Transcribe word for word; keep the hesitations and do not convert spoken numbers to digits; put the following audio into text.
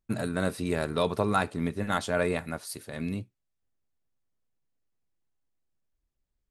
اللي انا فيها، اللي هو بطلع كلمتين عشان اريح نفسي، فاهمني؟